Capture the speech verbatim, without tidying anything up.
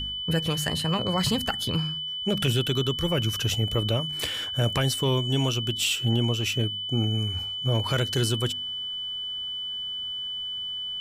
W jakim sensie? No właśnie w takim. No ktoś do tego doprowadził wcześniej, prawda? Państwo nie może być, nie może się no, charakteryzować